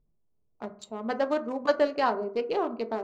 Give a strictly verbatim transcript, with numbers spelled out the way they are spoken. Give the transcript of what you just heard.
अच्छा, मतलब वो रूम बदल के आ गए थे क्या उनके पास?